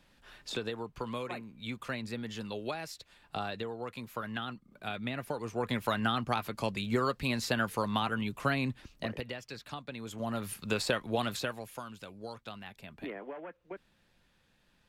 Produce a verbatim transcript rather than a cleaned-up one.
So they were promoting right. Ukraine's image in the West. Uh, they were working for a non. Uh, Manafort was working for a nonprofit called the European Center for a Modern Ukraine, and right. Podesta's company was one of the one of several firms that worked on that campaign. Yeah. Well, what what